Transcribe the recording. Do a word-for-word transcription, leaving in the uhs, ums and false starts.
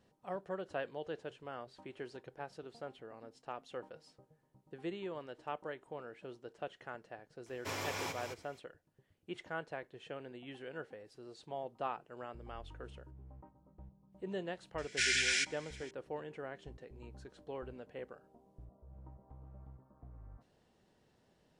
Our prototype multi-touch mouse features a capacitive sensor on its top surface. The video on the top right corner shows the touch contacts as they are detected by the sensor. Each contact is shown in the user interface as a small dot around the mouse cursor. In the next part of the video, we demonstrate the four interaction techniques explored in the paper.